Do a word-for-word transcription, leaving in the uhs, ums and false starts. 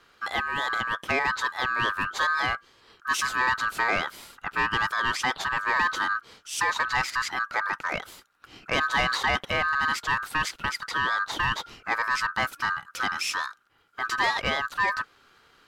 Online and recordings and unrelevant in there. This is Religion for Life, a program of intersection of religion, social justice and public health. I'm John Salt, I'm the minister at First Presbyterian Church of Elizabethton, Tennessee. And today I'm thrilled to